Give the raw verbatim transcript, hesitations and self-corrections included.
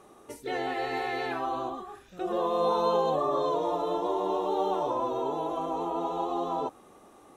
Deo gloria.